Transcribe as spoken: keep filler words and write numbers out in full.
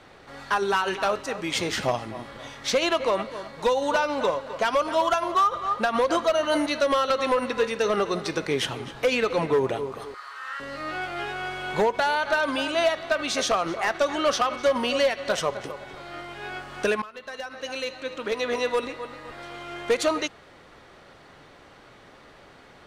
আর লালটা হচ্ছে বিশেষণ। সেই রকম গৌরাঙ্গ, কেমন গৌরাঙ্গ না মধুকর রঞ্জিত মালতী মণ্ডিত জিত ঘন কুঞ্চিত কেশম, এইরকম গৌরাঙ্গ। গোটাটা মিলে একটা বিশেষণ, এতগুলো শব্দ মিলে একটা শব্দ। তাহলে মানেটা জানতে গেলে একটু একটু ভেঙে ভেঙে বলি। পেছন দিকে